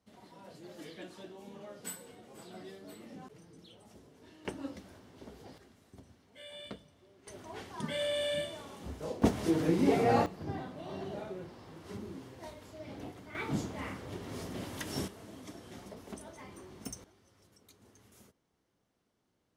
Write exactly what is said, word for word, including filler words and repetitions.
You can say one more.